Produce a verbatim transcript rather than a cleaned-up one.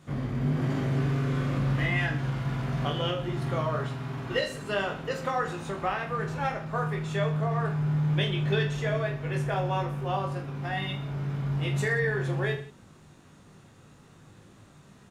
Man, I love these cars. This is a this car is a Survivor. It's not a perfect show car. I mean, you could show it, but it's got a lot of flaws in the paint. The interior is original.